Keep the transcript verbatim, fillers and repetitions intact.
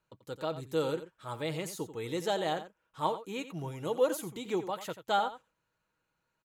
सप्तकाभितर हांवें हें सोंपयलें जाल्यार हांव एक म्हयनोभर सुटी घेवपाक शकतां.